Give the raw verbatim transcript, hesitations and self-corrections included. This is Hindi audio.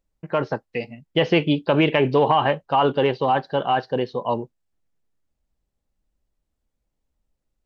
कर सकते हैं। जैसे कि कबीर का एक दोहा है, काल करे सो आज कर, आज करे सो अब।